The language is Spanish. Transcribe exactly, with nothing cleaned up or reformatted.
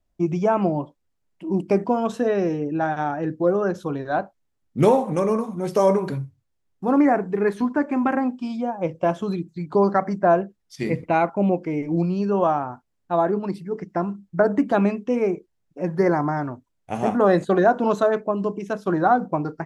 Y digamos, ¿usted conoce la, el pueblo de Soledad? No, no, no, no, no he estado nunca. Bueno, mira, resulta que en Barranquilla está su distrito capital, Sí, está como que unido a, a varios municipios que están prácticamente eh, de la mano. Por ajá, ejemplo, en Soledad, tú no sabes cuándo pisas Soledad, cuándo estás